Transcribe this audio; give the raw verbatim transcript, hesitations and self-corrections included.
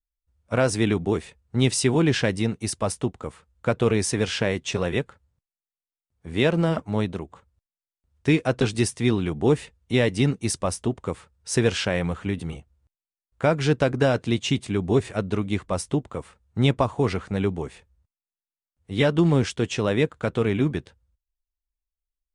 Разве любовь не всего лишь один из поступков, которые совершает человек? Верно, мой друг. Ты отождествил любовь и один из поступков, совершаемых людьми. Как же тогда отличить любовь от других поступков, не похожих на любовь? Я думаю, что человек, который любит,